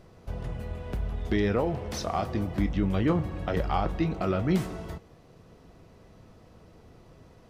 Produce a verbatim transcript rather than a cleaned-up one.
Pero sa ating video ngayon ay ating alamin